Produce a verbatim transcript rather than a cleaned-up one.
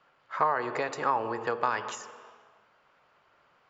How are you getting on with your bikes?